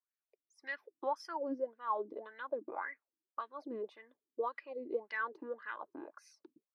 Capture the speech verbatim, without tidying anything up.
Smith also was involved in another bar, Bubbles Mansion, located in downtown Halifax.